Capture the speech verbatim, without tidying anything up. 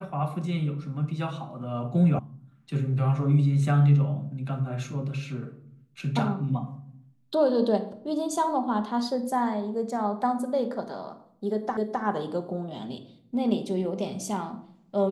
华附近有什么比较好的公园？就是你比方说郁金香这种，你刚才说的是是展嗯。吗？对对对，郁金香的话，它是在一个叫 Downs Lake 的一个大一个大的一个公园里，那里就有点像。